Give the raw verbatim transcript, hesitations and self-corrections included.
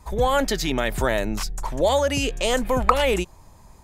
Quantity, my friends. Quality and variety.